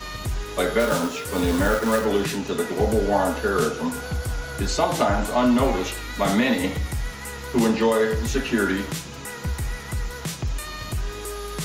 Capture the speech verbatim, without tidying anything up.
by veterans from the American Revolution to the global war on terrorism is sometimes unnoticed by many who enjoy the security